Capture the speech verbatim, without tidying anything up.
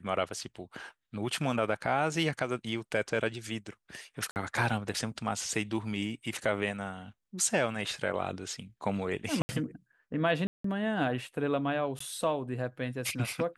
Morava, tipo, no último andar da casa e a casa e o teto era de vidro. Eu ficava, caramba, deve ser muito massa você ir dormir e ficar vendo a- o céu, né, estrelado, assim, como ele. É, mas im- imagine de manhã, a estrela maior, o sol, de repente, assim, na sua